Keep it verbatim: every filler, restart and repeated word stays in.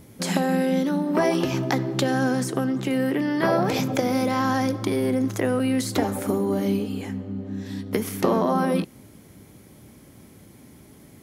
Turn away, I just want you to know that I didn't throw your stuff away before you